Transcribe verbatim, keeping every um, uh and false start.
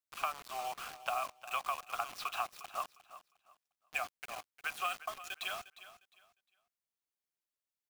anfangen, so da locker und dran zu tanzen. Ne? Ja, genau. Willst du anfangen, Cynthia?